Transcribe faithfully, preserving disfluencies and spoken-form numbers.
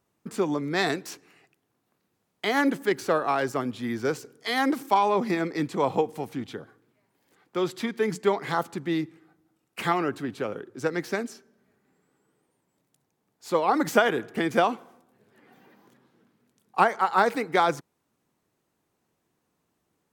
to lament and fix our eyes on Jesus and follow him into a hopeful future. Those two things don't have to be counter to each other. Does that make sense? So I'm excited. Can you tell? I, I, I think God's